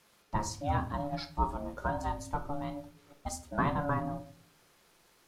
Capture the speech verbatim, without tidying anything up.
Das hier angesprochene Konsensdokument ist meiner Meinung